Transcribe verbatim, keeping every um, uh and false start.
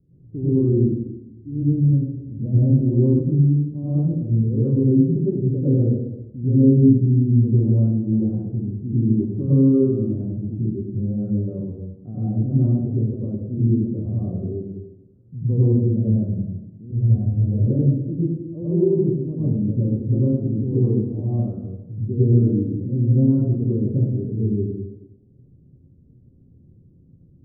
story in them working on it in their relationship instead of Ray being the one reacting to her, reacting to the scenario. Uh, it's not just like he is the hub, it's both of them interacting together. And it's a little disappointing because the rest of the stories are very, and they're not just Ray-centric, it is